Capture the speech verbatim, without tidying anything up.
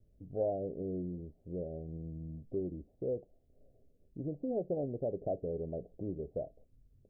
y is um, thirty-six, you can see how someone without a calculator might screw this up.